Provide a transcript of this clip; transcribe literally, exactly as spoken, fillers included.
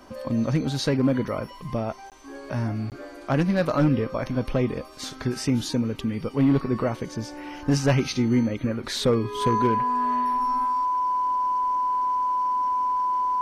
on, I think it was a Sega Mega Drive, but um, I don't think I ever owned it, but I think I played it because it seems similar to me. But when you look at the graphics, it's, this is a H D remake and it looks so so good.